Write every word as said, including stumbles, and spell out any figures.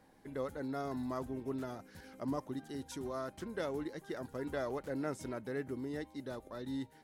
da waɗannan magunguna, amma ku riƙe cewa tun da wuri ake amfani da waɗannan sinadarai domin yaƙi da ƙwari